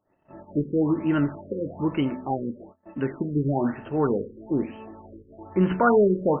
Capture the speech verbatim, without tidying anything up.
before we even start looking at the CubeDesign tutorial tools. Inspiring for